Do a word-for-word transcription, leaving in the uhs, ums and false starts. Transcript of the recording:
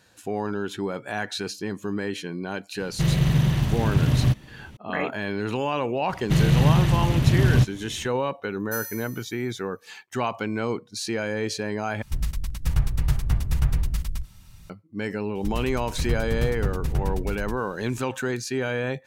foreigners who have access to information, not just foreigners. Uh, right. And there's a lot of walk-ins. There's a lot of volunteers that just show up at American embassies or drop a note to C I A saying, I have make a little money off C I A or, or whatever, or infiltrate C I A.